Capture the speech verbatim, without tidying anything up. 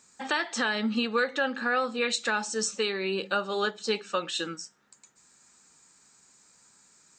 At that time, he worked on Karl Weierstrass's theory of elliptic functions.